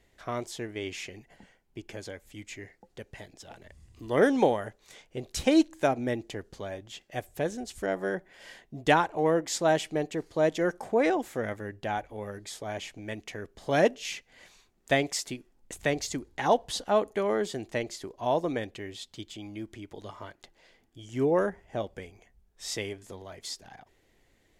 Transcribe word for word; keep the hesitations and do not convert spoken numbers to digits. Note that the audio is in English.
conservation because our future depends on it. Learn more and take the Mentor Pledge at pheasantsforever.org slash mentor pledge or quailforever.org slash mentor pledge. Thanks to thanks to Alps Outdoors and thanks to all the mentors teaching new people to hunt. You're helping save the lifestyle.